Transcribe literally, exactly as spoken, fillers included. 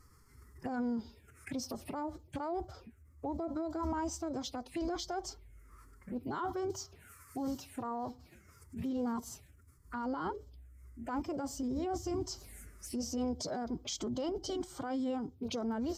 ähm, Christoph Traub, Oberbürgermeister der Stadt Filderstadt. Guten Abend. Und Frau Wilnaz-Alan. Danke, dass Sie hier sind. Sie sind ähm, Studentin, freie Journalistin.